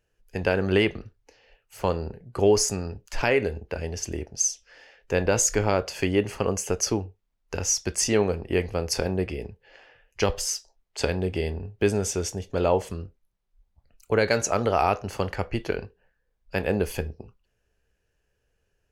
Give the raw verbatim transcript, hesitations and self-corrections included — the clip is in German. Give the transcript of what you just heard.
in deinem Leben, von großen Teilen deines Lebens. Denn das gehört für jeden von uns dazu, dass Beziehungen irgendwann zu Ende gehen, Jobs zu Ende gehen, Businesses nicht mehr laufen oder ganz andere Arten von Kapiteln ein Ende finden.